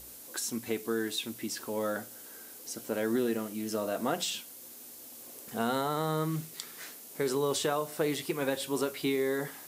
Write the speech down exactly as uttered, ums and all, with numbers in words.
some papers from Peace Corps, stuff that I really don't use all that much. Um, here's a little shelf. I usually keep my vegetables up here.